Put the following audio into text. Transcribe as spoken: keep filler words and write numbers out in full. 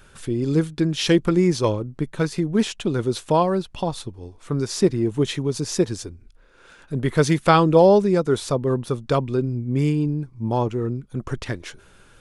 He lived in Chapelizod because he wished to live as far as possible from the city of which he was a citizen, and because he found all the other suburbs of Dublin mean, modern, and pretentious.